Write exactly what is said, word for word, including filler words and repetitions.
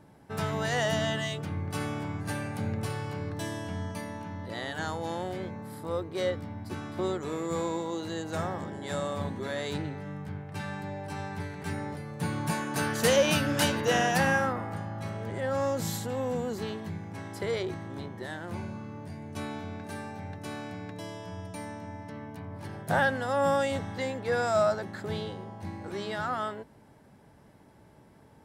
wedding, and I won't forget to put roses on your grave. Take me down, little Susie, take me down. I know you think you're the queen of the on.